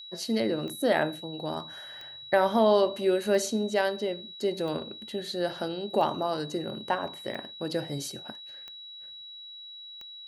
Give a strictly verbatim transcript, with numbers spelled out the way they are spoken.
是那种自然风光。然后比如说新疆这这种就是很广袤的这种大自然，我就很喜欢。